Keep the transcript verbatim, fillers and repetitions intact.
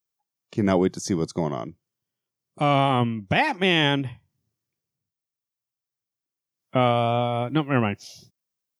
Cannot wait to see what's going on. Um, Batman. Uh, no, never mind.